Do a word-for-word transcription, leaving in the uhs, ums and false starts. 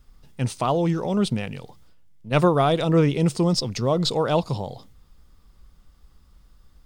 And follow your owner's manual. Never ride under the influence of drugs or alcohol.